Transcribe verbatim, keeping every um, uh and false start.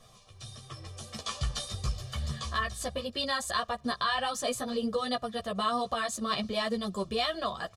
At sa Pilipinas, apat na araw sa isang linggo na pagtatrabaho para sa mga empleyado ng gobyerno at